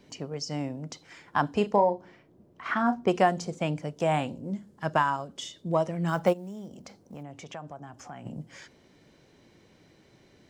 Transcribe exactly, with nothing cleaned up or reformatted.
resumed, um, people have begun to think again about whether or not they need, you know, to jump on that plane.